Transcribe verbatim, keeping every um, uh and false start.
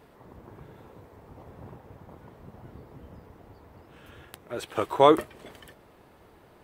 As per quote,